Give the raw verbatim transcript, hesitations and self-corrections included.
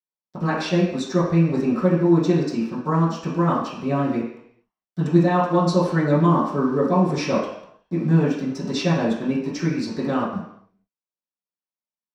The black shape was dropping with incredible agility from branch to branch of the ivy, and without once offering a mark for a revolver shot, it merged into the shadows beneath the trees of the garden.